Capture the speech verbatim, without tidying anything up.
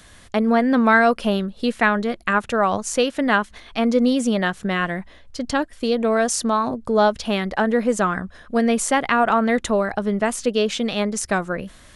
And when the morrow came, he found it, after all, safe enough and an easy enough matter to tuck Theodora's small, gloved hand under his arm when they set out on their tour of investigation and discovery.